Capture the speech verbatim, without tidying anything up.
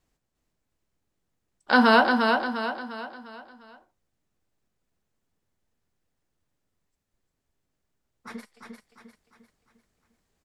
Aham, aham, aham, aham, aham, aham.